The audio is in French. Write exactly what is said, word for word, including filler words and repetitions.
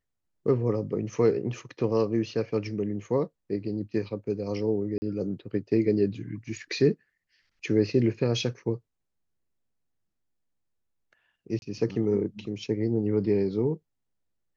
Ouais, voilà, bah, une fois, une fois que tu auras réussi à faire du mal une fois, et gagner peut-être un peu d'argent, ou gagner de la notoriété, gagner du, du succès, tu vas essayer de le faire à chaque fois. Et c'est ça qui me, qui me chagrine au niveau des réseaux.